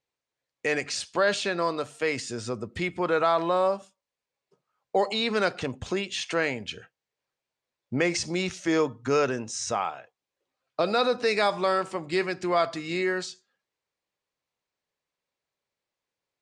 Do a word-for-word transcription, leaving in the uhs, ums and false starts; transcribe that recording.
an expression on the faces of the people that I love, or even a complete stranger, makes me feel good inside. Another thing I've learned from giving throughout the years,